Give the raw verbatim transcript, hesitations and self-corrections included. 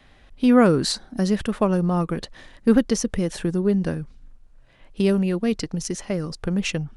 He rose, as if to follow Margaret, who had disappeared through the window. He only awaited Missus Hale's permission.